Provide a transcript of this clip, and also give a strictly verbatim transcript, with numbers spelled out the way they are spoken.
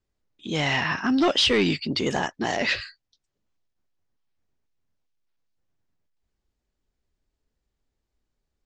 Yeah, I'm not sure you can do that now.